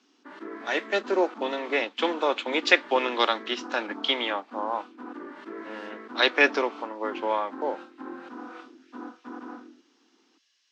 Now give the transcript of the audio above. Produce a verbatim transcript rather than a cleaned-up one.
아이패드로 보는 게 좀 더 종이책 보는 거랑 비슷한 느낌이어서 음, 아이패드로 보는 걸 좋아하고